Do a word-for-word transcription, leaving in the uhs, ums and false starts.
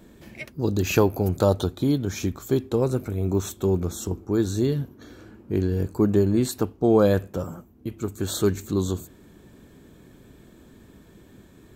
Vou deixar o contato aqui do Chico Feitosa para quem gostou da sua poesia. Ele é cordelista, poeta e professor de filosofia.